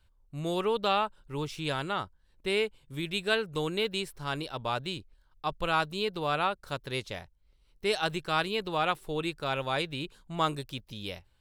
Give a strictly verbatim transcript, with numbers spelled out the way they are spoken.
मोरो दा रोशिन्हा ते विडिगल दौनें दी स्थानी अबादी अपराधियें द्वारा खतरे च ऐ, ते अधिकारियें द्वारा फौरी कार्रवाई दी मंग कीती ऐ।